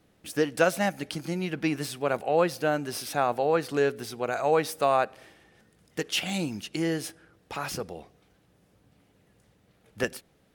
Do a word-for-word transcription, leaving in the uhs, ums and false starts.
That it doesn't have to continue to be, this is what I've always done, this is how I've always lived, this is what I always thought. That change is possible. That